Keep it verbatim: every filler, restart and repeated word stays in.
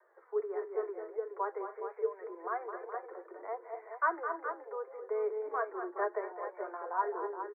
Furia Selinii poate fi și un reminder pentru tine, amintindu-ți de imaturitatea emoțională a lui.